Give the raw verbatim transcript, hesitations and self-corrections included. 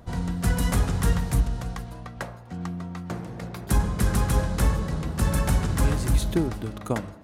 music stool dot com